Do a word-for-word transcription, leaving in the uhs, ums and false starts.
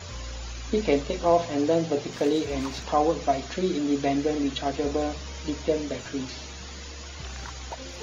It can take off and land vertically and is powered by three independent rechargeable lithium batteries.